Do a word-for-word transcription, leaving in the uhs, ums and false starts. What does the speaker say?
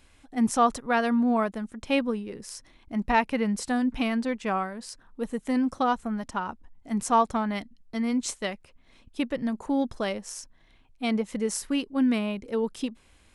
and salt it rather more than for table use, and pack it in stone pans or jars, with a thin cloth on the top, and salt on it an inch thick. Keep it in a cool place, and if it is sweet when made, it will keep